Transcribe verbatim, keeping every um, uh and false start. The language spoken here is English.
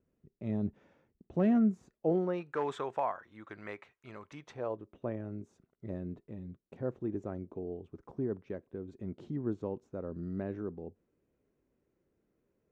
And plans only go so far. You can make, you know, detailed plans and and carefully designed goals with clear objectives and key results that are measurable.